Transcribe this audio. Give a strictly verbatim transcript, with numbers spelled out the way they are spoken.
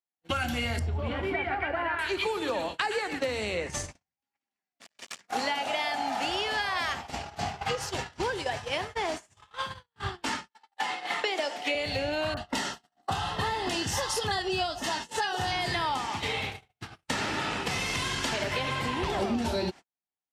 todas las medidas de seguridad. Y Julio Allendez. La gran diva. ¿Es Julio Allendez? Pero qué look. ¡Ay, sos una diosa, sabelo! ¿Pero qué estilo?